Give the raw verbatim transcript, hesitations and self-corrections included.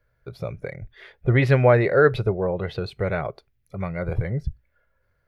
of something. The reason why the herbs of the world are so spread out, among other things.